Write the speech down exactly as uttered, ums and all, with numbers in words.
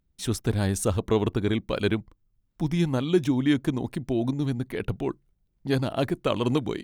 വിശ്വസ്തരായ സഹപ്രവർത്തകരിൽ പലരും പുതിയ നല്ല ജോലിയൊക്കെ നോക്കി പോകുന്നുവെന്ന് കേട്ടപ്പോൾ ഞാൻ ആകെ തളർന്നുപോയി.